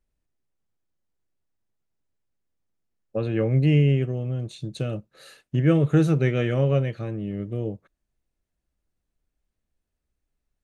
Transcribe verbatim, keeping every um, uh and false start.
맞아, 연기로는 진짜 이병 그래서 내가 영화관에 간 이유도